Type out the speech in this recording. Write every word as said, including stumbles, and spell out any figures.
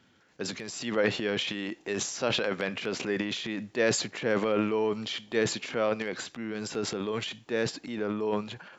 As you can see right here, she is such an adventurous lady. She dares to travel alone. She dares to try out new experiences alone. She dares to eat alone.